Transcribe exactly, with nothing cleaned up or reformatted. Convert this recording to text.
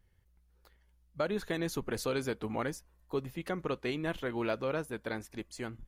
Varios genes supresores de tumores codifican proteínas reguladoras de transcripción.